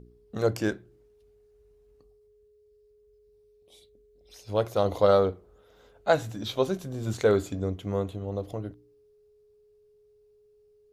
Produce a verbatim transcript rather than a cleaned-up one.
Ok. C'est vrai que c'est incroyable. Ah, c'était- je pensais que tu disais cela aussi, donc tu m'en tu m'en apprends quelque